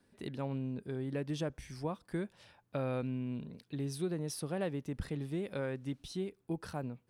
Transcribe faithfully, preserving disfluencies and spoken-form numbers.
eh bien, on, euh, il a déjà pu voir que euh, les os d'Agnès Sorel avaient été prélevés euh, des pieds au crâne.